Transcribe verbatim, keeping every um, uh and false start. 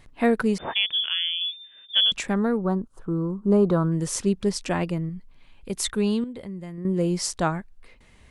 Heracles' tremor went through Ladon, the sleepless dragon. It screamed and then lay stark.